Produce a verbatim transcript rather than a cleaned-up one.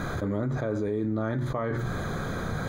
has a nine five